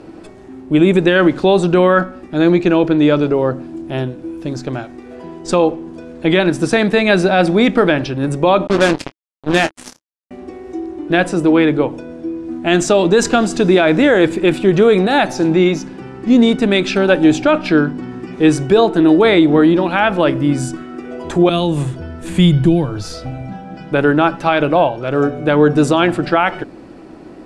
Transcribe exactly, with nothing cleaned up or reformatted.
We leave it there, we close the door, and then we can open the other door and things come out. So again, it's the same thing as, as weed prevention. It's bug prevention. Nets. Nets is the way to go. And so this comes to the idea, if, if you're doing nets and these, you need to make sure that your structure is built in a way where you don't have like these twelve feet doors that are not tied at all, that are that were designed for tractors.